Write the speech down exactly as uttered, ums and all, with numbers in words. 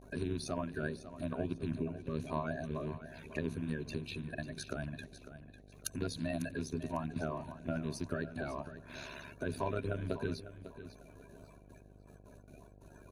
He was someone great, and all the people, both high and low, gave him their attention and exclaimed, "This man is the divine power, known as the Great Power." They followed him because